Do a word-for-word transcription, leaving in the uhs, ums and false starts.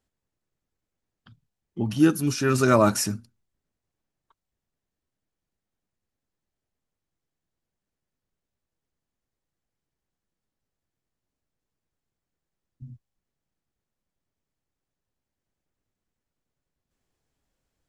O Guia dos Mochileiros da Galáxia.